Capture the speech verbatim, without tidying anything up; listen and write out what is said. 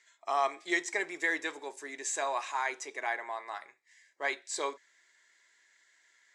Um, it's going to be very difficult for you to sell a high ticket item online, right? So